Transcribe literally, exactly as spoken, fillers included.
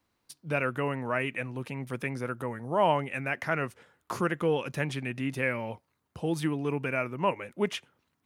that are going right and looking for things that are going wrong. And that kind of critical attention to detail pulls you a little bit out of the moment, which